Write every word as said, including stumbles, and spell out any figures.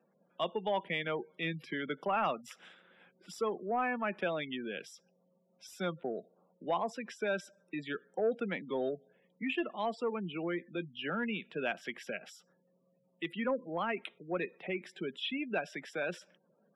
up a volcano into the clouds. So why am I telling you this? Simple. While success is your ultimate goal, you should also enjoy the journey to that success. If you don't like what it takes to achieve that success,